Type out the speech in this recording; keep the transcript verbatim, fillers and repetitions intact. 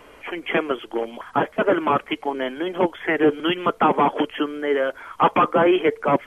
չուն չեմ զգում, այստեղ էլ մարդիկ ունեն նույն հոգսերը, նույն մտավախությունները, ապագայի հետ կապ